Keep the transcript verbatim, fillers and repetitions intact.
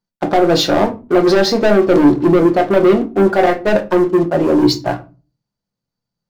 A part d'això, l'exèrcit ha de tenir inevitablement un caràcter antiimperialista.